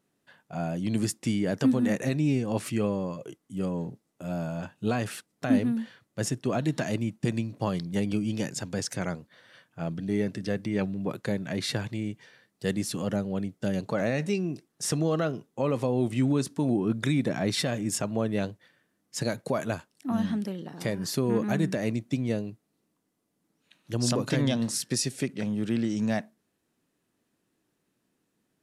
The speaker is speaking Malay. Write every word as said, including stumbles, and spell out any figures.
uh, university ataupun mm-hmm. at any of your your uh, lifetime, mm-hmm. masa tu ada tak any turning point yang you ingat sampai sekarang? Uh, benda yang terjadi yang membuatkan Aisyah ni jadi seorang wanita yang kuat. And I think semua orang, all of our viewers pun will agree that Aisyah is someone yang sangat kuat lah. Oh, hmm. Alhamdulillah. Kan? So, mm-hmm. ada tak anything yang yang membuatkan something yang specific yang you really ingat?